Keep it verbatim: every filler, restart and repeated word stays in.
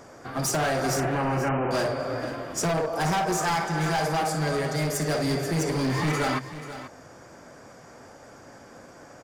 I'm sorry if this is mumbo jumbo, but so I have this act, and you guys watched him earlier, James C W. Please give him a huge round.